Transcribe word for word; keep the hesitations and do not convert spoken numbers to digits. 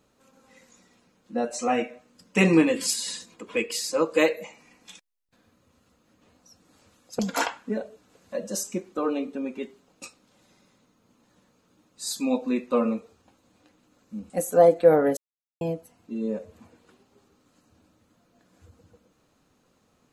That's like ten minutes to fix. Okay. So, yeah, I just keep turning to make it smoothly turning. It's like you're resting it. Yeah.